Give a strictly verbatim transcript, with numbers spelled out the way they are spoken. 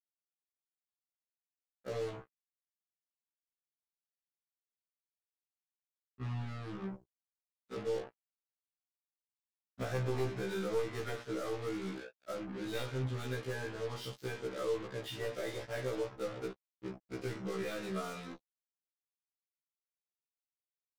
بحبه جدا، اللي هو يجيب لك في الاول اللي انا فهمته منك يعني ان هو الشخصيه في الاول ما كانش ليها في اي حاجه، واحده واحده بتكبر يعني مع